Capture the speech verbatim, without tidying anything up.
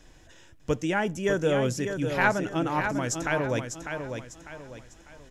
But the idea, but though, the idea, is if you though, have an unoptimized title like title like